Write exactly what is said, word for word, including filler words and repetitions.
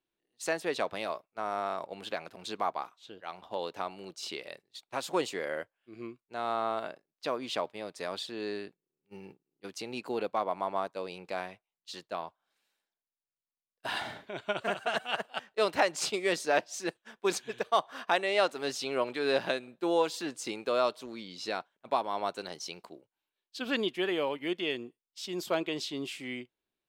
三岁小朋友，那我们是两个同志爸爸，是，然后他目前他是混血儿，嗯哼，那教育小朋友只要是嗯有经历过的爸爸妈妈都应该知道，用叹气乐实在是不知道还能要怎么形容，就是很多事情都要注意一下，那爸爸妈妈真的很辛苦，是不是？你觉得有有点心酸跟心虚？